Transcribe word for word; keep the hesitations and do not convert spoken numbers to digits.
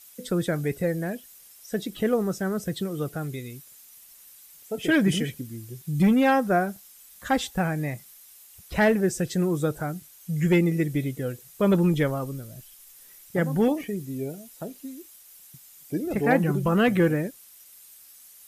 çalışan veteriner saçı kel olmasına rağmen saçını uzatan biriydi. Saç Şöyle düşün. Gibiydi. Dünyada kaç tane kel ve saçını uzatan güvenilir biri gördün? Bana bunun cevabını ver. Ya ama bu şeydi ya. Sanki tekrar diyorum, bana göre